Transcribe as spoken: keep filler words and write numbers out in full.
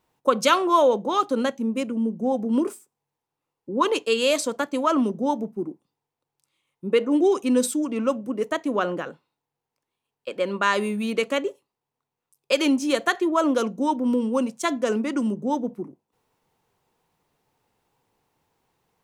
ko jangowo goto nati mbeɗu mu goobu murfu woni e yeeso tatiwal mu goobu puru mbeɗu ngu ina suuɗi lobbude tatiwal ngal eɗen mbaawi wiide kadi eɗen jiya tatiwal ngal goobu mum woni caggal mbeɗu mu goobu puru